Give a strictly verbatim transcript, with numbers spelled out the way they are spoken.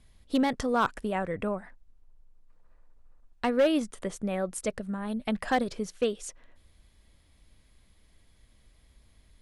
He meant to lock the outer door. I raised this nailed stick of mine and cut at his face.